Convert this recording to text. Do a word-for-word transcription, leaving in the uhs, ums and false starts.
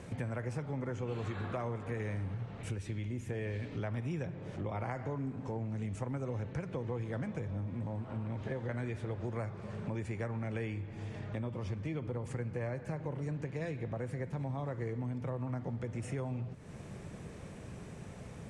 Tendrá que ser el Congreso de los Diputados el que flexibilice la medida. Lo hará con, con el informe de los expertos, lógicamente. No, no, no creo que a nadie se le ocurra modificar una ley en otro sentido, pero frente a esta corriente que hay, que parece que estamos ahora, que hemos entrado en una competición